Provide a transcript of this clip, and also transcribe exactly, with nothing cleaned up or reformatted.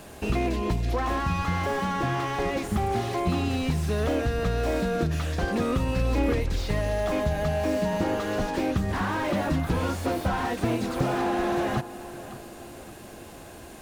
Christ is a new creature. I am crucified in Christ.